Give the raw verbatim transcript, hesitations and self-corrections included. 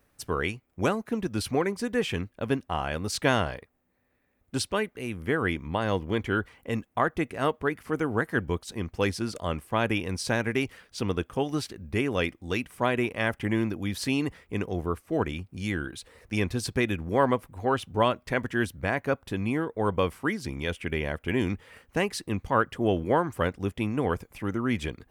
Welcome to this morning's edition of An Eye on the Sky. Despite a very mild winter, an Arctic outbreak for the record books in places on Friday and Saturday, some of the coldest daylight late Friday afternoon that we've seen in over forty years. The anticipated warm-up, of course, brought temperatures back up to near or above freezing yesterday afternoon, thanks in part to a warm front lifting north through the region.